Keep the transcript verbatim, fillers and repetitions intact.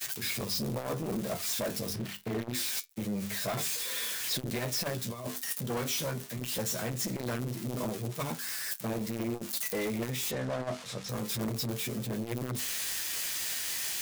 beschlossen worden und ab zweitausendelf in Kraft. Zu der Zeit war Deutschland eigentlich das einzige Land in Europa, bei dem äh, Hersteller, vertrauensverantwortliche Unternehmen